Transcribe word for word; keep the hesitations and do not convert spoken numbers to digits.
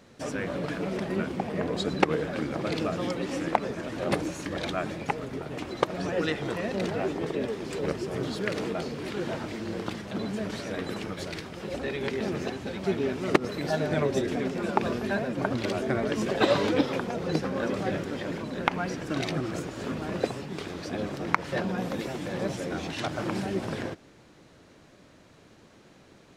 رؤوس الدوائر كلها بطلع بطلع ولا يحمل